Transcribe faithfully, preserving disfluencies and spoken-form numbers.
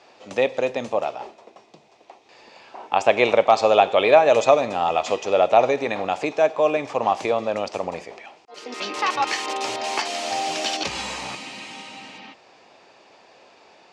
de pretemporada. Hasta aquí el repaso de la actualidad, ya lo saben, a las ocho de la tarde tienen una cita con la información de nuestro municipio.